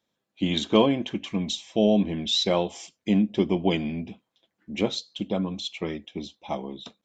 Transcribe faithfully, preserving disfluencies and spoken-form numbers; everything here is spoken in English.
He's going to transform himself into the wind just to demonstrate his powers.